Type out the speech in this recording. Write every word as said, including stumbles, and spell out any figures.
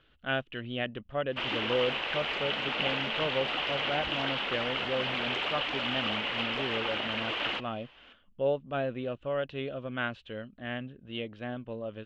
After he had departed to the Lord, Cuthbert became provost of that monastery, where he instructed many in the rule of monastic life, both by the authority of a master and the example of his